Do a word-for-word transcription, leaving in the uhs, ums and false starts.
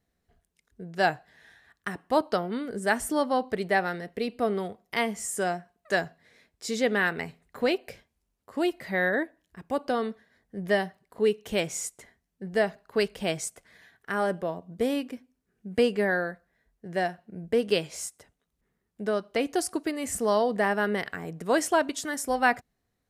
the. A potom za slovo pridávame príponu s, t. Čiže máme quick, quicker a potom the quickest, the quickest. Alebo big, bigger, the biggest. Do tejto skupiny slov dávame aj dvojslabičné slová,